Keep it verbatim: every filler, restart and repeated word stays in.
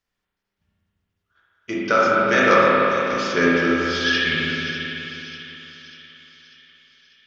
It doesn't matter, he said with a sheath.